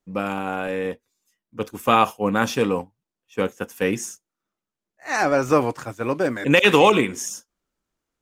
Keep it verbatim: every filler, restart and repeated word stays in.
בתקופה האחרונה שלו, שהוא היה קצת פייס. אבל עזוב אותך, זה לא באמת. נגד רולינס.